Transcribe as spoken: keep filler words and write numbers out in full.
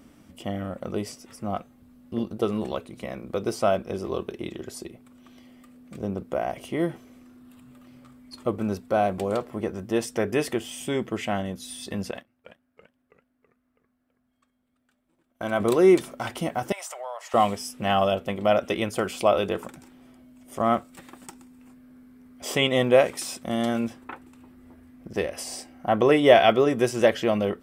camera, at least it's not, it doesn't look like you can, but this side is a little bit easier to see. And then the back here. Let's open this bad boy up. We get the disc. That disc is super shiny. It's insane. And I believe, I can't, I think it's the world's strongest now that I think about it. The insert's slightly different. Front, scene index, and this. I believe, yeah, I believe this is actually on the